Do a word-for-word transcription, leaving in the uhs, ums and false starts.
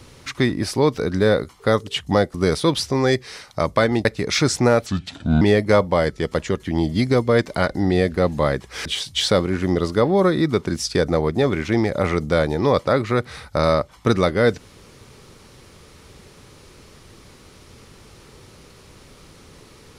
и слот для карточек microSD собственной памяти шестнадцать мегабайт. Я подчеркиваю, не гигабайт, а мегабайт. Часа в режиме разговора и до тридцати одного дня в режиме ожидания. Ну, а также э, предлагают